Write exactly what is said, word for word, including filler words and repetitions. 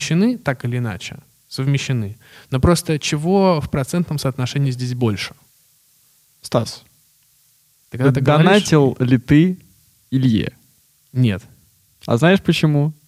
совмещены так или иначе, совмещены. Но просто чего в процентном соотношении здесь больше? Стас, ты когда ты донатил говоришь... ли ты Илье? Нет. А знаешь почему?